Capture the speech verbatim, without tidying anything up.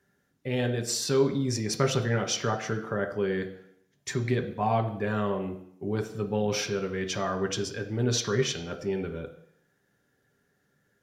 And it's so easy, especially if you're not structured correctly, to get bogged down with the bullshit of H R, which is administration at the end of it.